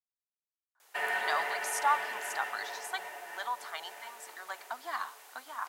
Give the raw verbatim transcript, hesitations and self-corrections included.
You know, like stocking stuffers, just like little tiny things that you're like, oh yeah, oh yeah.